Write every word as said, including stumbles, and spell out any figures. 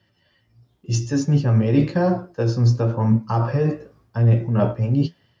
Ist es nicht Amerika, das uns davon abhält, eine unabhängige